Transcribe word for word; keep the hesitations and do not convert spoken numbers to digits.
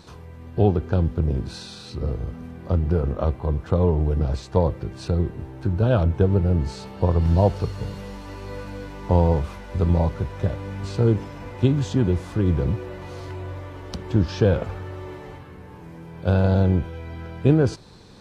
all the companies uh, under our control when I started. So today our dividends are a multiple of the market cap. So it gives you the freedom to share. And in a